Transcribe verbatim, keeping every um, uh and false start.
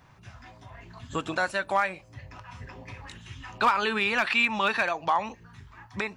Rồi chúng ta sẽ quay. Các bạn lưu ý là khi mới khởi động bóng, bên